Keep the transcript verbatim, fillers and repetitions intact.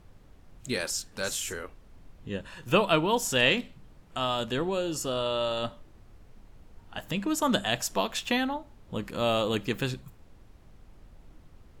Yes, that's true. Yeah. Though I will say, uh, there was, uh, I think it was on the Xbox channel, like, uh, like if it's,